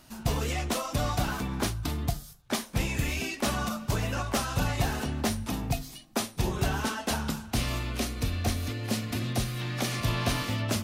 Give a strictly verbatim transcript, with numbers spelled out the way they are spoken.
Oye, ¿cómo va? Mi ritmo bueno para bailar. Mulata.